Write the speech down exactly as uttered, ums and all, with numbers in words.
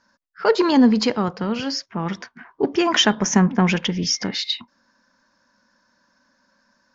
Chodzi mianowicie o to, że sport upiększa posępną rzeczywistość.